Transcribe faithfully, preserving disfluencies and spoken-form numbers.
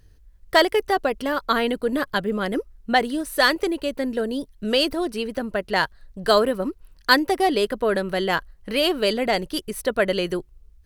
కలకత్తా పట్ల ఆయనకున్న అభిమానం మరియు శాంతినికేతన్లోని మేధో జీవితం పట్ల గౌరవం అంతగా లేకపోవడం వల్ల రే వెళ్ళడానికి ఇష్టపడలేదు.